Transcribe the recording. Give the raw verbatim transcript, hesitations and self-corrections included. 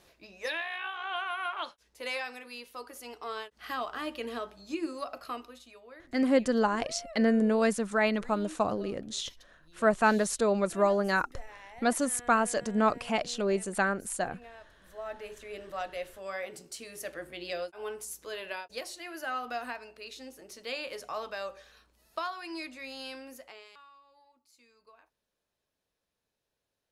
Yeah! Today I'm going to be focusing on how I can help you accomplish yours. In her delight and in the noise of rain upon the foliage, for a thunderstorm was rolling up, Missus Sparsit did not catch Louise's answer. Vlog day three and vlog day four into two separate videos. I wanted to split it up. Yesterday was all about having patience, and today is all about following your dreams and how to go after.